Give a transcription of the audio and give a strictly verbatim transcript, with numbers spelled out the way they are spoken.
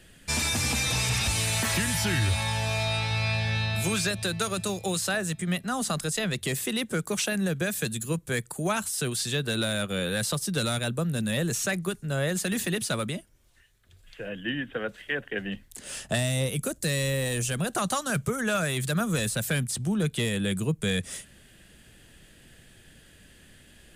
Culture. Vous êtes de retour au seize et puis maintenant on s'entretient avec Philippe Courchaine-Leboeuf du groupe Quartz au sujet de leur, la sortie de leur album de Noël, Ça goûte Noël. Salut Philippe, ça va bien? Salut, ça va très très bien. Euh, écoute, euh, j'aimerais t'entendre un peu là. Évidemment, ça fait un petit bout là, que le groupe... Euh,